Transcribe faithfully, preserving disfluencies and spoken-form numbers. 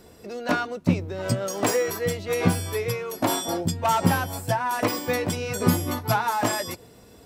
Na multidão desejei o teu corpo abraçar impedido de parar de